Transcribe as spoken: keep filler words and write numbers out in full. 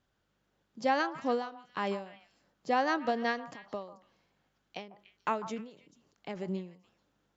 Jalan Kolam Ayer, Jalan Benaan Kapal and Aljunied Avenue